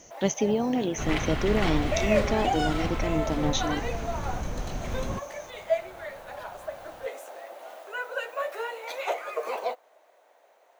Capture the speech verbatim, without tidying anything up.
Recibió una licenciatura en Química de la American International.